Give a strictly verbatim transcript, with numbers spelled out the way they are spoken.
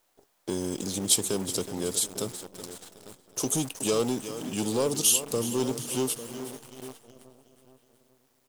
E, ilgimi çeken bir takım gerçekten. Çok iyi yani, yıllardır ben böyle bir playoff